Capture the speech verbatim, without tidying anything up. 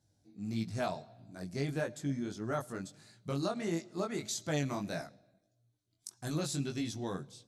need help. And I gave that to you as a reference, but let me, let me expand on that. And listen to these words.